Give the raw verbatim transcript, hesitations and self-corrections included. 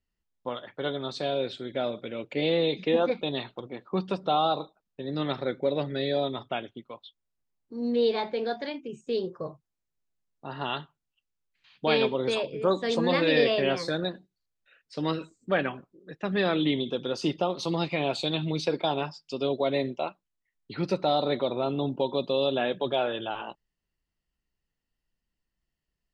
Por- espero que no sea desubicado, pero ¿qué, qué edad tenés? Porque justo estaba teniendo unos recuerdos medio nostálgicos. Mira, tengo treinta y cinco. Ajá. Bueno, porque so- Este, so- soy somos una de millennial. generaciones, somos, bueno, estás medio al límite, pero sí, estamos, somos de generaciones muy cercanas. Yo tengo cuarenta y justo estaba recordando un poco toda la época de la